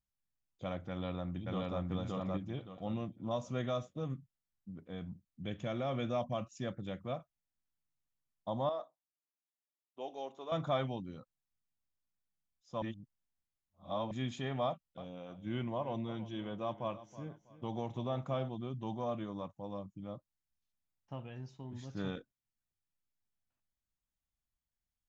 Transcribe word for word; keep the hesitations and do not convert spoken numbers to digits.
karakterlerden biri. Dört arkadaştan biri. Onu Las Vegas'ta e, bekarlığa veda partisi yapacaklar. Ama Dog ortadan kayboluyor. Sa- Avcı şey var, e, düğün var. Ondan önce veda partisi. Dog ortadan kayboluyor. Dog'u arıyorlar falan filan. Tabii en sonunda çok İşte